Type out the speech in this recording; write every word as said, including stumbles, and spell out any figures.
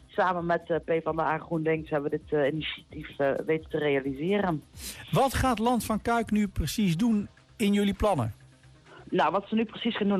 samen met uh, PvdA GroenLinks hebben we dit uh, initiatief uh, weten te realiseren. Wat gaat Land van Kuik nu precies doen in jullie plannen? Nou, wat ze nu precies gaan doen